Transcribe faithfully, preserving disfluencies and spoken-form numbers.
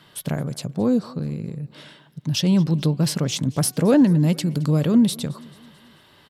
устраивать обоих, и отношения будут долгосрочными, построенными на этих договоренностях.